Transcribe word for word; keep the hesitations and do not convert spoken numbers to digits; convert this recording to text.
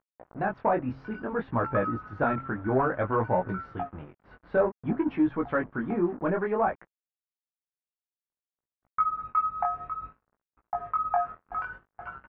And that's why the Sleep Number smart bed is designed for your ever-evolving sleep needs. So you can choose what's right for you whenever you like.